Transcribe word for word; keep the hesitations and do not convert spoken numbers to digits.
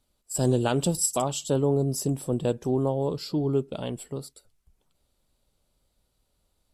Seine Landschaftsdarstellungen sind von der Donauschule beeinflusst.